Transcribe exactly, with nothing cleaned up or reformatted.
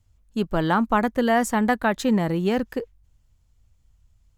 இப்பல்லாம் படத்துல சண்ட காட்சி நெறைய இருக்கு.